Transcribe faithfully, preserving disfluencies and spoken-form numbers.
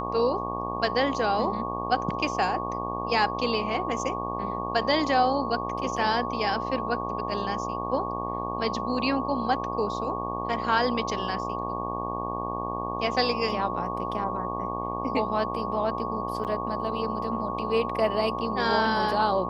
तो बदल जाओ वक्त के साथ, ये आपके लिए है वैसे। बदल जाओ वक्त के साथ या फिर वक्त बदलना सीखो, मजबूरियों को मत कोसो, हर हाल में चलना सीखो। कैसा लगे? क्या बात है, क्या बात है। बहुत ही बहुत ही खूबसूरत। मतलब ये मुझे मोटिवेट कर रहा है कि मूव ऑन हो हाँ जाओ,